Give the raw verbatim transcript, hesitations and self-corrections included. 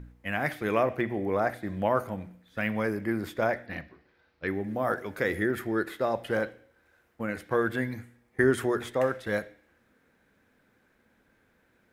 And actually, a lot of people will actually mark them same way they do the stack tamper. They will mark, okay, here's where it stops at when it's purging. Here's where it starts at